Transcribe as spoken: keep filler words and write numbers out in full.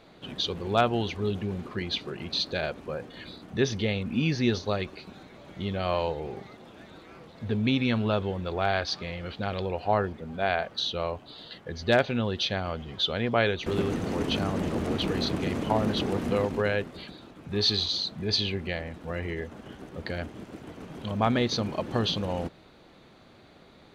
So the levels really do increase for each step, but this game, easy is like, you know, the medium level in the last game, if not a little harder than that. So it's definitely challenging. So anybody that's really looking for a challenging horse racing game, harness or thoroughbred, this is this is your game right here. Okay, um, I made some a personal